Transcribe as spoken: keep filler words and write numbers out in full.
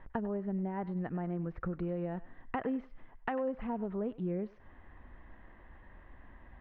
I've always imagined that my name was Cordelia. At least, I always have of late years.